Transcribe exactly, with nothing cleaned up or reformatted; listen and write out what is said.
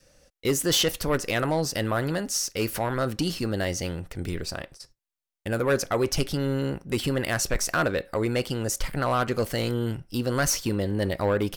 Is the shift towards animals and monuments a form of dehumanizing computer science? In other words, are we taking the human aspects out of it? Are we making this technological thing even less human than it already